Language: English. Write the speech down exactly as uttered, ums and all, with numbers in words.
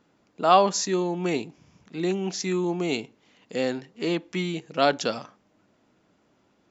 Lau Siew Mei, Ling Siew May, and A P Rajah